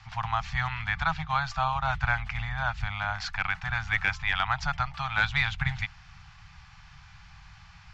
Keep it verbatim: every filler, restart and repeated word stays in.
Información de tráfico a esta hora, tranquilidad en las carreteras de Castilla-La Mancha, tanto en las vías principales